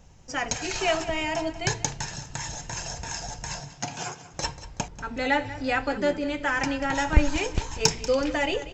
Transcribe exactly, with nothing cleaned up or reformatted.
सारखी शेव तयार होते। आपल्याला या पद्धतीने तार निघाला पाहिजे, एक दोन तारी